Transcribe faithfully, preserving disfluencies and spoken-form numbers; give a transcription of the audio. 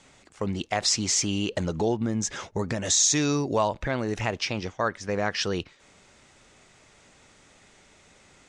from the F C C and the Goldmans were going to sue. Well, apparently they've had a change of heart because they've actually